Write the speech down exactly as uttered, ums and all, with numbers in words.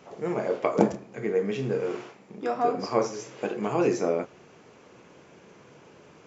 you know my apartment okay like imagine the the my house is my house is a